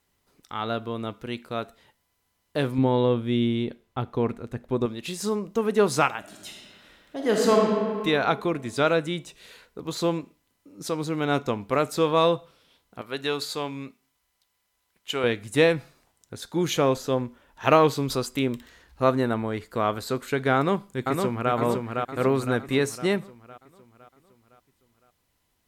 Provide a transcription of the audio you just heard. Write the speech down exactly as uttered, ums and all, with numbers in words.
alebo napríklad F-molový akord a tak podobne. Čiže som to vedel zaradiť. Vedel som tie akordy zaradiť, lebo som samozrejme na tom pracoval a vedel som, čo je kde. Skúšal som, hral som sa s tým, hlavne na mojich klávesoch však áno, keď ano, som hrával som hral, rôzne som piesne. Hral,